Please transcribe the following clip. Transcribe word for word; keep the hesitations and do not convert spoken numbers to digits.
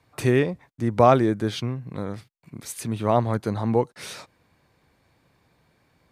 Tee, die Bali Edition. Äh, ist ziemlich warm heute in Hamburg.